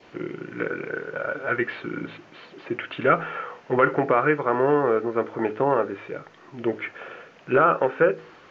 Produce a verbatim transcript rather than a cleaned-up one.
euh, avec ce, cet outil-là, on va le comparer vraiment euh, dans un premier temps à un V C A. Donc là, en fait,